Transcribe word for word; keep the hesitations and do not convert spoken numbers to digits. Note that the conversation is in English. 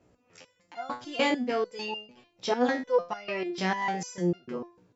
L K N Building, Jalan Toa Payoh, Jalan Sentul.